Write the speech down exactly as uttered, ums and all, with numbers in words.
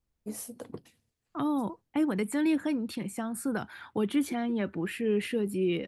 意思的。哦，哎，我的经历和你挺相似的。我之前也不是设计